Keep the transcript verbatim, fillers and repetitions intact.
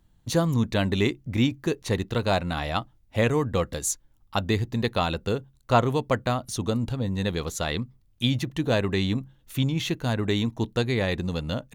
അഞ്ചാം നൂറ്റാണ്ടിലെ ഗ്രീക്ക് ചരിത്രകാരനായ ഹെറോഡോട്ടസ് അദ്ദേഹത്തിന്റെ കാലത്ത് കറുവപ്പട്ട സുഗന്ധവ്യഞ്ജന വ്യവസായം ഈജിപ്തുകാരുടെയും ഫിനീഷ്യക്കാരുടെയും കുത്തകയായിരുന്നുവെന്ന്